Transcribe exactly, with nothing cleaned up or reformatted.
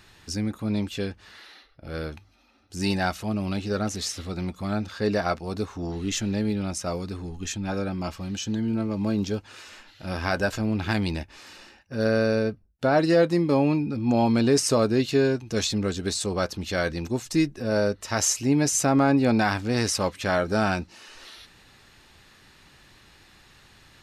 زمین میکنیم که ذی‌نفعان و اونایی که دارن استفاده میکنن خیلی ابعاد حقوقیشون نمیدونن، سواد حقوقیشون ندارن، مفاهیمشون نمیدونن و ما اینجا هدفمون همینه. برگردیم به اون معامله ساده‌ای که داشتیم راجع به صحبت میکردیم. گفتید تسلیم ثمن یا نحوه حساب کردن